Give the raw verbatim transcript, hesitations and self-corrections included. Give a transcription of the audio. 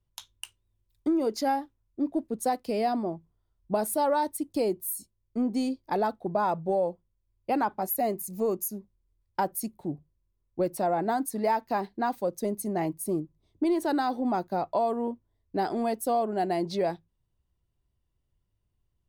Nnyocha nkwupụta Keyamo gbasara tiketi ndị Alakụba abụọ yana pasentị vootu Atiku nwetara na ntụliaka n'afọ twenty nineteen, Minista na-ahụ maka ọrụ na nnweta ọrụ na Naịjirịa,